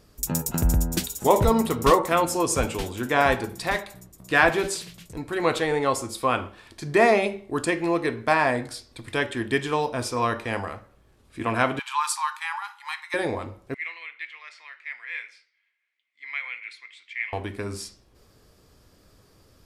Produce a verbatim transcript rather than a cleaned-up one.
Welcome to Bro Council Essentials, your guide to tech, gadgets, and pretty much anything else that's fun. Today, we're taking a look at bags to protect your digital S L R camera. If you don't have a digital S L R camera, you might be getting one. If you don't know what a digital S L R camera is, you might want to just switch the channel because